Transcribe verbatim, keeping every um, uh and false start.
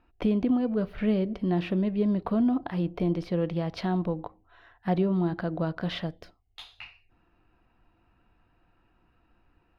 Tindimwebwe Fred naashoma eby'emikono aha itendekero rya Kyambogo ari omu mwaka gwa kashatu.